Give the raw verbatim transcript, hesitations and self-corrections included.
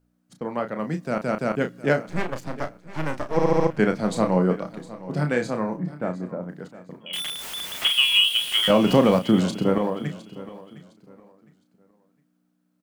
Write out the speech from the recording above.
aikana mitään. Ja, ja herrasta häneltä odotettiin, että hän sanoi jotakin. Mutta hän ei sanonut yhtään mitään sen keskustelun. Ja oli todella tylsistyneen olo.